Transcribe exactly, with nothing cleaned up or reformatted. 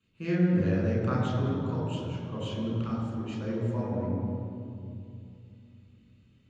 Here and there they passed little copses crossing the path which they were following.